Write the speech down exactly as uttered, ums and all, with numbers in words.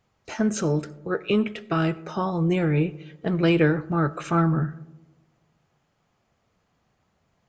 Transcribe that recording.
Pencilled were inked by Paul Neary and later Mark Farmer.